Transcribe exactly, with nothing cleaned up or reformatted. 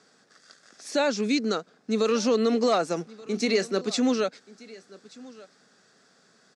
Сажу видно невооруженным глазом. Интересно, почему же...